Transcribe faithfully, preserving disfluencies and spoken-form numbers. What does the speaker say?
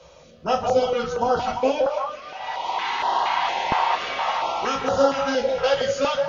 Representative Marsha Fuller, Representative Betty Sutton,